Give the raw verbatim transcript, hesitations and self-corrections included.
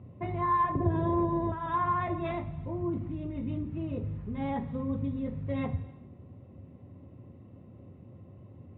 Ядає, усім жінки несуть їсти.